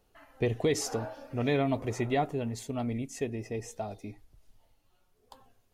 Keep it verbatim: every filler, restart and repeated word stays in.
Per questo, non erano presidiate da nessuna milizia dei Sei Stati.